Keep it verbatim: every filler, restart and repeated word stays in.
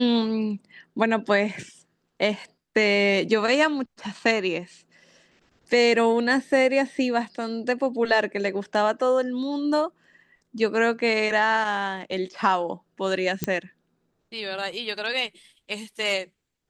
Mm, bueno, pues, este, yo veía muchas series, pero una serie así bastante popular que le gustaba a todo el mundo, yo creo que era El Chavo, podría ser. Sí, ¿verdad? Y yo creo que este.